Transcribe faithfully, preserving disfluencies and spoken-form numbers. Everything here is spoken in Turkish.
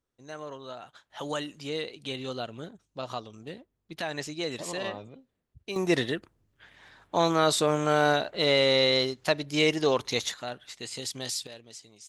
Ne var orada? Haval diye geliyorlar mı? Bakalım bir. Bir tanesi Tamam gelirse abi. indiririm. Ondan sonra eee tabii diğeri de ortaya çıkar. İşte ses mes vermesini